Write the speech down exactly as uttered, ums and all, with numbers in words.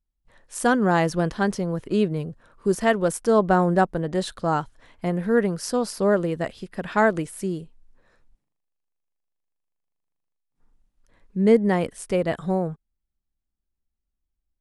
Sunrise went hunting with Evening, whose head was still bound up in a dishcloth, and hurting so sorely that he could hardly see. Midnight stayed at home.